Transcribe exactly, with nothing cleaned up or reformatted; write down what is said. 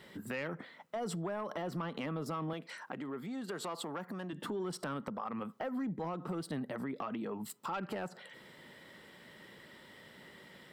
there, as well as my Amazon link. I do reviews. There's also a recommended tool list down at the bottom of every blog post and every audio podcast.